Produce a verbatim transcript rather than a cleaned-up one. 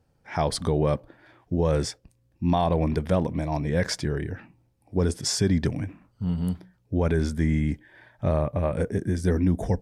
house go up was model and development on the exterior. What is the city doing? Mm-hmm. What is the, uh, uh, is there a new corporate